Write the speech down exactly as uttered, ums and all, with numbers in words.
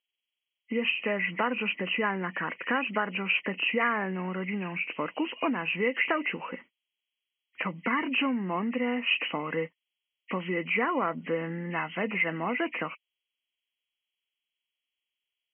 Jest też bardzo specjalna kartka z bardzo specjalną rodziną stworków o nazwie kształciuchy. To bardzo mądre stwory. Powiedziałabym nawet, że może trochę